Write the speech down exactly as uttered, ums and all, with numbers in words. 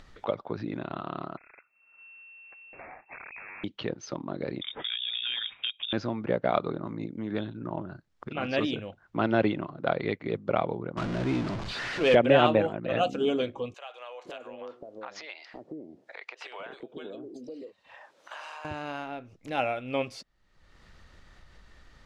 qualcosina nicchia, insomma, carino. Ne sono ubriacato che non mi, mi viene il nome. Mannarino. So se... Mannarino, dai, che, che è bravo pure Mannarino. Lui è bravo, a me, a me, tra l'altro io l'ho incontrato una volta a Roma. Ah sì? Ah, sì? Eh, che tipo è? Quello... Uh, no, no, non so.